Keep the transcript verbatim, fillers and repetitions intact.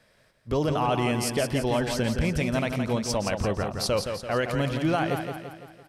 build an audience, get people interested in painting, and then I can go and sell my program. So I recommend you do that. If,